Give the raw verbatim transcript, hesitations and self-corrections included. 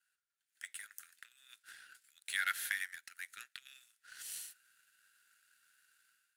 O pequeno cantou, o que era fêmea também cantou.